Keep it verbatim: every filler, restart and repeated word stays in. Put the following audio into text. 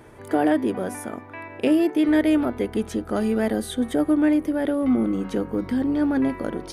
उत्कल दिवस एही दिन रे मते किछि कहिवार सुजोग मिलिथिबारु मु निजको धन्य मने करूछि।